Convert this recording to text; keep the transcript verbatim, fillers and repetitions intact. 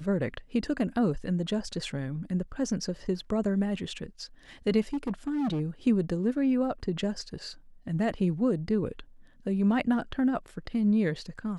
verdict, he took an oath in the justice room in the presence of his brother magistrates, that if he could find you, he would deliver you up to justice, and that he would do it, though you might not turn up for ten years to come.